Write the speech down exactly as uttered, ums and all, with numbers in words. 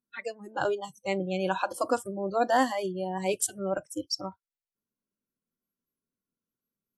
حاجه مهمه قوي انها تتعمل، يعني لو حد فكر في الموضوع ده هي... هيكسب من ورا كتير بصراحه.